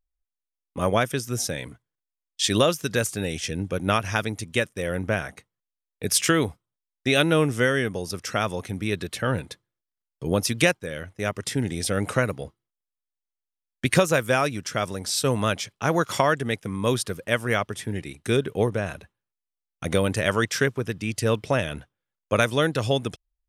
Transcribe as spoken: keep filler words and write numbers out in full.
My wife is the same. She loves the destination, but not having to get there and back. It's true. The unknown variables of travel can be a deterrent. But once you get there, the opportunities are incredible. Because I value traveling so much, I work hard to make the most of every opportunity, good or bad. I go into every trip with a detailed plan, but I've learned to hold the